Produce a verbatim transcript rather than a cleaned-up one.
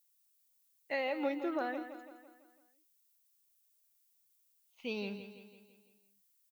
É, muito mais. Sim.